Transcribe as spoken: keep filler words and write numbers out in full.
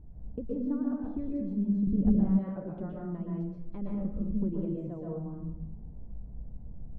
It did not appear to him to be a matter of a dark night and a propinquity and so on.